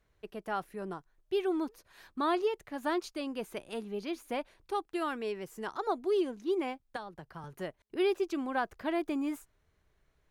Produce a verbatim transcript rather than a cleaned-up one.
Memlekete Afyon'a. Bir umut. Maliyet kazanç dengesi el verirse topluyor meyvesini ama bu yıl yine dalda kaldı. Üretici Murat Karadeniz